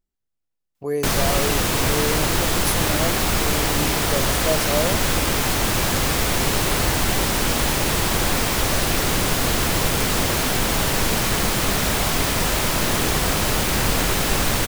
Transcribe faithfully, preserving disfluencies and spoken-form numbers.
Pues a ver, eh, en lo personal, eh, el año pasado,